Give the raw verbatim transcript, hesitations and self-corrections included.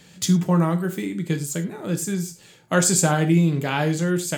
to pornography, because it's like, no, this is our society and guys are